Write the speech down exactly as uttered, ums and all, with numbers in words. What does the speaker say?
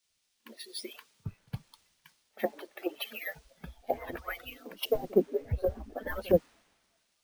This is the printed page here. And when you check it, there's a announcer